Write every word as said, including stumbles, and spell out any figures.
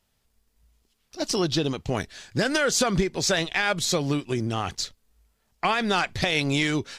That's a legitimate point. Then there are some people saying, absolutely not. I'm not paying you